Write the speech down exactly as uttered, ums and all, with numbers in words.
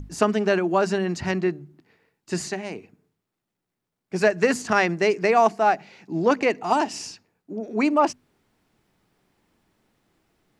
something that it wasn't intended to say. Because at this time, they, they all thought, look at us. We must